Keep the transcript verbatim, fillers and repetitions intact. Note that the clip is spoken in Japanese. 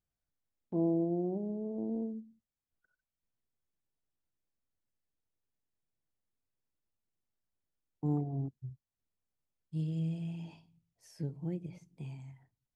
おー。うん。ええ、すごいですね。